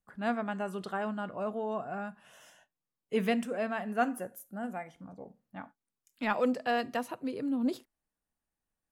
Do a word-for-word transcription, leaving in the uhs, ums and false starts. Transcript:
ne, wenn man da so dreihundert Euro äh, eventuell mal in den Sand setzt, ne, sage ich mal so, ja. Ja, und äh, das hatten wir eben noch nicht